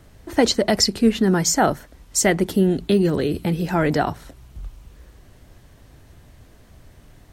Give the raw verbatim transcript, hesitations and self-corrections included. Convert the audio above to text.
"I'll fetch the executioner myself," said the king eagerly, and he hurried off.